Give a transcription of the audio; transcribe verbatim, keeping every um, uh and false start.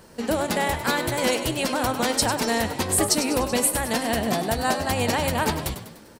Donde ana inima mă ceamnă să ce iubesc tană, la la la la la.